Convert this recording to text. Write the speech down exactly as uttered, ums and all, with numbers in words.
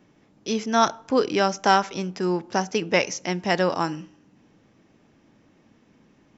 if not put your stuff into plastic bags and pedal on